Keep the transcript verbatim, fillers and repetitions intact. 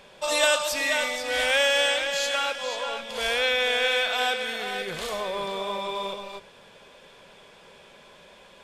یتیم شب ام ابیها